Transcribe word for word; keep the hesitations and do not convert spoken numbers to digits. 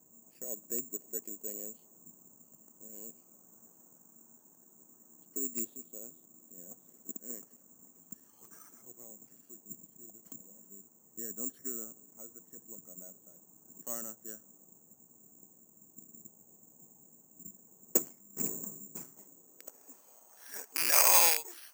Show how big the frickin' thing is. Alright. It's pretty decent size. Yeah. Alright. I hope I don't freaking screw this one up, dude. Yeah, don't screw that. How's the tip look on that side? Far enough, yeah.